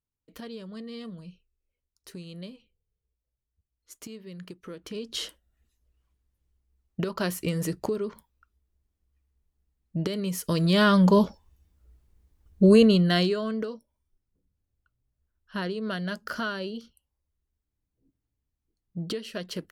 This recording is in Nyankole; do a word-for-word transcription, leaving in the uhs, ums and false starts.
tari emwe n'emwe twine Stephen Kiprotich, Dorcas Inzikuru, Dennis Onyango, Winnie Nayondo, Halima Nakai, Joshua Chep